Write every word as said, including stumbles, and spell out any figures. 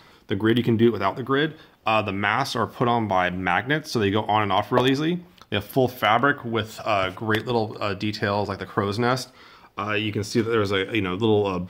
The grid, you can do it without the grid. Uh, the masks are put on by magnets, so they go on and off real easily. They have full fabric with uh, great little uh, details like the crow's nest. Uh, you can see that there's a you know little uh,